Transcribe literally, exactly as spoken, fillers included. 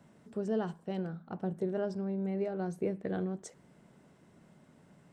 Después de la cena, a partir de las nueve y media o las diez de la noche.